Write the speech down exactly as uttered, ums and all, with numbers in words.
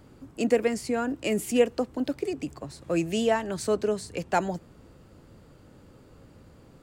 intervención en ciertos puntos críticos. Hoy día nosotros estamos